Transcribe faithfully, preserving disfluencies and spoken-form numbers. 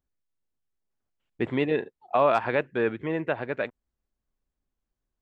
بتميل اه حاجات ب- بتميل انت لحاجات